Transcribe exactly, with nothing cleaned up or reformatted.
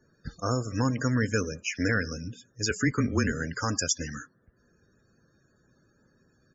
of Montgomery Village, Maryland, is a frequent winner and contest namer.